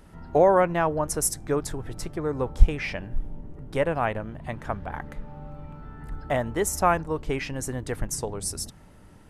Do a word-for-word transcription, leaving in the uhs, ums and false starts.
Aura now wants us to go to a particular location, get an item, and come back. And this time the location is in a different solar system.